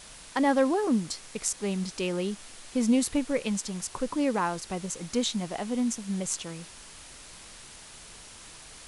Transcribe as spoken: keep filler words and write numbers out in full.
"Another wound!" exclaimed Daly, his newspaper instincts quickly aroused by this addition of evidence of mystery.